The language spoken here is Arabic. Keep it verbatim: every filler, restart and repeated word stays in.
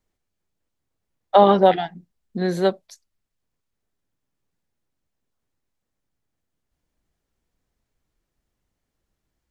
اه طبعا. بالظبط.